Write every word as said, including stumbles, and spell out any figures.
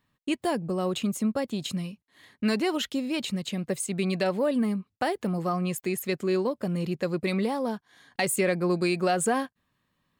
и так была очень симпатичной. Но девушки вечно чем-то в себе недовольны, поэтому волнистые светлые локоны Рита выпрямляла, а серо-голубые глаза